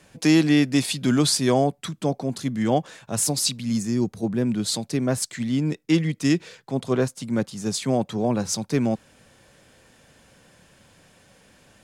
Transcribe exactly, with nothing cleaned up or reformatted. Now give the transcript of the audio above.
les défis de l'océan tout en contribuant à sensibiliser aux problèmes de santé masculine et lutter contre la stigmatisation entourant la santé mentale.